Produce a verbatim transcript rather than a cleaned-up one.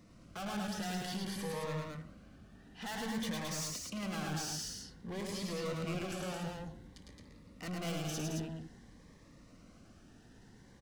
I want to thank you for having trust in us with your beautiful, amazing